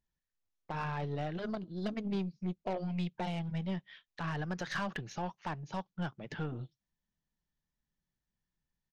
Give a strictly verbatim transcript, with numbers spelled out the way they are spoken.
ตายแล้วแล้วมันแล้วมันมีมีปงมีแปรงไหมเนี่ยตายแล้วมันจะเข้าถึงซอกฟันซอกเหงือกไหมเธอ